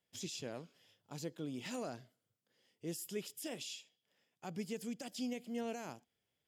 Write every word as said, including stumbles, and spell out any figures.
přišel a řekl jí, hele, jestli chceš, aby tě tvůj tatínek měl rád,